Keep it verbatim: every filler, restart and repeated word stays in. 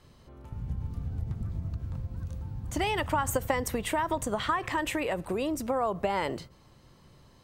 Today in Across the Fence, we travel to the high country of Greensboro Bend.